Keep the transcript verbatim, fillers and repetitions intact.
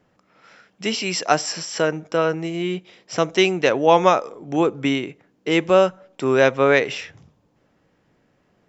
this is certainly something that Walmart would be able to leverage